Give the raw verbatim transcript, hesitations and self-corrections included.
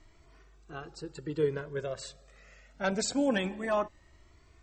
uh, to, to be doing that with us. And this morning we are